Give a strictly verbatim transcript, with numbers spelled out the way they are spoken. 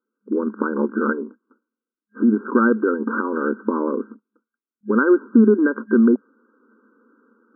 one final journey. She described their encounter as follows. When I was seated next to me,